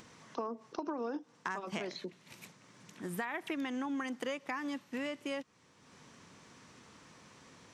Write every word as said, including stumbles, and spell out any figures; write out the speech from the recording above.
Po, po provoj. Atëherë. Zarfi me numrin tre ka një pyetje